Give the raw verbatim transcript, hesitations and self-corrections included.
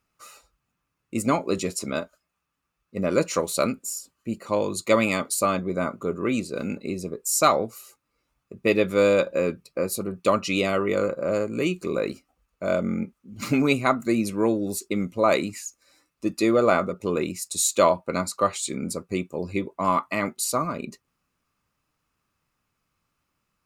is not legitimate in a literal sense, because going outside without good reason is of itself a bit of a, a, a sort of dodgy area uh, legally. Um, we have these rules in place that do allow the police to stop and ask questions of people who are outside.